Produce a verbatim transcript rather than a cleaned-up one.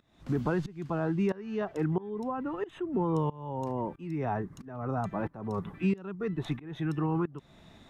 Me parece que para el día a día el modo urbano es un modo ideal, la verdad, para esta moto. Y de repente, si querés en otro momento